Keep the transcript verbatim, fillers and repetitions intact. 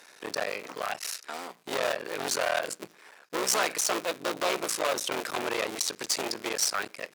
day life. Oh. Yeah, it was uh, it was like something. The way before I was doing comedy, I used to pretend to be a psychic.